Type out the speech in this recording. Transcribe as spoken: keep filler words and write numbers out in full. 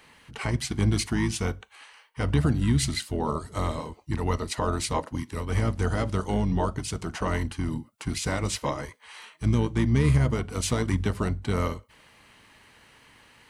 types of industries that have different uses for, uh, you know, whether it's hard or soft wheat. You know, they have they have their own markets that they're trying to to satisfy, and though they may have a, a slightly different uh,